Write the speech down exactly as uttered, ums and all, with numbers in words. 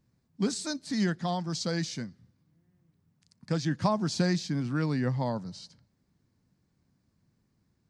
Listen to your conversation, because your conversation is really your harvest.